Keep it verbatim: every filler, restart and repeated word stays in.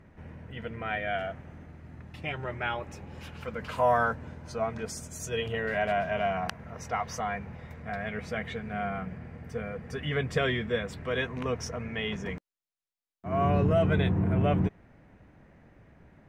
even my uh, camera mount for the car. So I'm just sitting here at a, at a, a stop sign uh, intersection um, to, to even tell you this, but it looks amazing. Oh, loving it. I love it.